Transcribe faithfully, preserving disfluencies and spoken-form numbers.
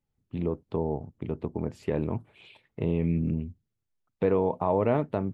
piloto, piloto comercial, ¿no? Em, pero ahora también